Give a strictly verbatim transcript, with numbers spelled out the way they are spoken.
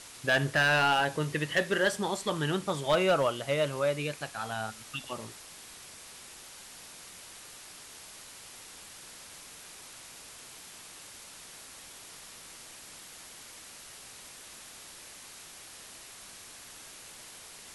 ده انت كنت بتحب الرسم اصلا من وانت صغير، ولا هي الهوايه دي جات لك على كبر؟